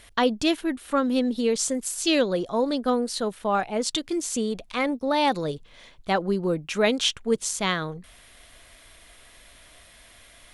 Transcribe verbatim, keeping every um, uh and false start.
I differed from him here sincerely, only going so far as to concede, and gladly, that we were drenched with sound.